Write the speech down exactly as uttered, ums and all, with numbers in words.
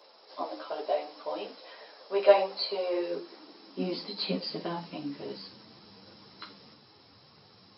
on the collarbone point, we're going to use the tips of our fingers